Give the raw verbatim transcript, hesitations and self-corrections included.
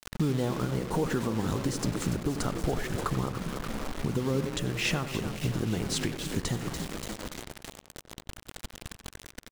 We were now only a quarter of a mile distant from the built-up portion of Kumano, where the road turned sharply into the main street of the town.